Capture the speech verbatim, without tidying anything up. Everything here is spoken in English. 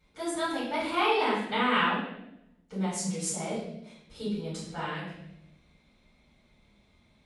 "There's nothing but hay left now," the messenger said, peeping into the bag.